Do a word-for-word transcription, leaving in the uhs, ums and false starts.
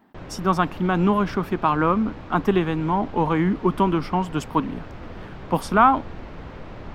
si dans un climat non réchauffé par l'homme, un tel événement aurait eu autant de chances de se produire. Pour cela,